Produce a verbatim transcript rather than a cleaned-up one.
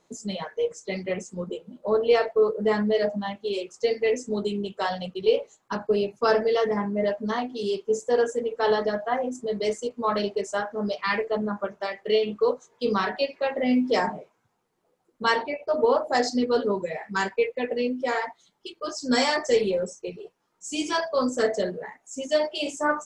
नहीं आते extended smoothing में। ओनली आपको ध्यान में रखना है कि एक्सटेंडेड स्मूथिंग निकालने के लिए आपको ये फॉर्मूला ध्यान में रखना है कि ये किस तरह से निकाला जाता है। इसमें बेसिक मॉडल के साथ हमें ऐड करना पड़ता है ट्रेंड को, कि मार्केट का ट्रेंड क्या है। मार्केट तो बहुत फैशनेबल हो गया है, मार्केट का ट्रेंड क्या है कि कुछ नया चाहिए, उसके लिए सीजन कौन सा चल रहा है, सीजन के हिसाब